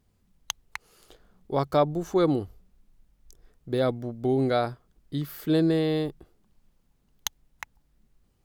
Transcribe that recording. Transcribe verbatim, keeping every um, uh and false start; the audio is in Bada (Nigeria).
Wakabufuemo beabubonga iflene